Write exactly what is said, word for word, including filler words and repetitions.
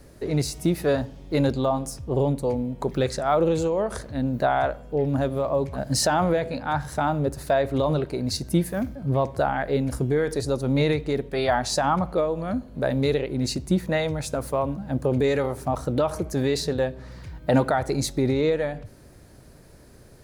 De initiatieven in het land rondom complexe ouderenzorg. En daarom hebben we ook een samenwerking aangegaan met de vijf landelijke initiatieven. Wat daarin gebeurt is dat we meerdere keren per jaar samenkomen bij meerdere initiatiefnemers daarvan. En proberen we van gedachten te wisselen en elkaar te inspireren.